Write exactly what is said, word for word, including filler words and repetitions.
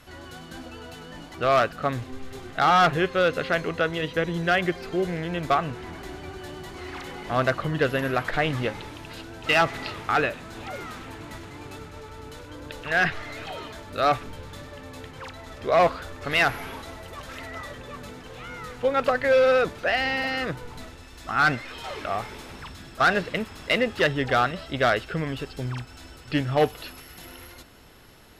So, jetzt komm. Ah, Hilfe, es erscheint unter mir. Ich werde hineingezogen in den Bann. Oh, und da kommen wieder seine Lakaien hier. Sterbt alle. Ja. So. Du auch. Komm her. Sprungattacke. Bam. Mann. Ja. Mann, es endet ja hier gar nicht. Egal, ich kümmere mich jetzt um den Haupt.